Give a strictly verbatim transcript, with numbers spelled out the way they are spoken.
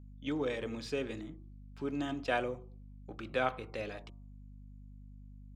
Yoweri Museveni pud nen calo obi dok i telo.